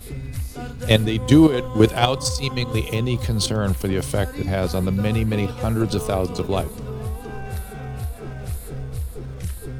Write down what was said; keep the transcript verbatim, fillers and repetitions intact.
And they do it without seemingly any concern for the effect it has on the many, many hundreds of thousands of lives.